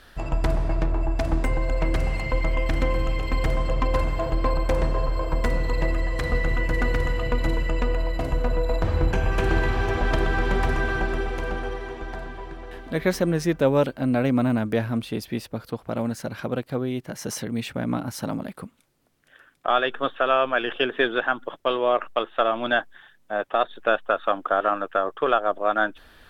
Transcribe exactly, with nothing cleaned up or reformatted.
ډاکټر صاحب نذیر داور نړۍ مننه بیا هم چې اس بي اس پښتو خبرونه سره خبره کوي. تاسو سره مې شوي. ما السلام علیکم. علیکم السلام. علي خیل صاحب زه هم په خپل وار خپل سلامونه تاسو ته تاسو همکارانو ته ټول افغانان